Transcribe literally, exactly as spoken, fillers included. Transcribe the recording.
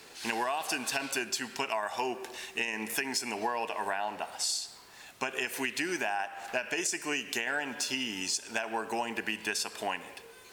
You know, we're often tempted to put our hope in things in the world around us. But if we do that, that basically guarantees that we're going to be disappointed.